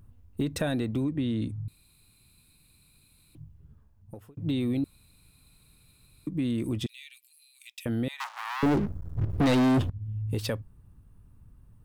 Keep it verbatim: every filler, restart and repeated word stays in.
Hitande duuɓi o fuɗɗi windugo duuɓi ujinere go'o e tammere jewe nayi e chappan